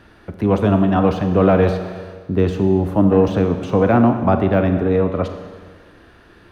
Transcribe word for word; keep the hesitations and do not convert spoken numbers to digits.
Activos denominados en dólares de su fondo soberano va a tirar, entre otras